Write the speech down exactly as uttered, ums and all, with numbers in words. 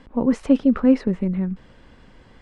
What was taking place within him?